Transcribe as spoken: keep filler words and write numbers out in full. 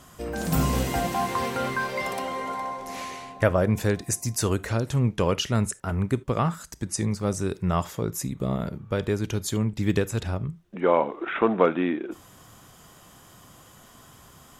Herr Weidenfeld, ist die Zurückhaltung Deutschlands angebracht bzw. nachvollziehbar bei der Situation, die wir derzeit haben? Ja, schon, weil die